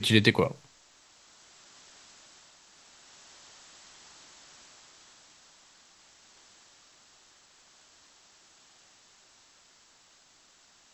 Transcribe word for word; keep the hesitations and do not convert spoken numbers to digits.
Il était quoi?